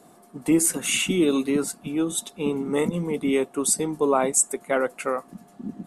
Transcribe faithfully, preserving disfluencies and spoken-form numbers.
This shield is used in many media to symbolize the character.